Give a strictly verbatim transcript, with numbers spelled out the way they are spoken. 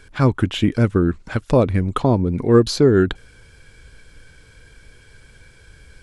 How could she ever have thought him common or absurd?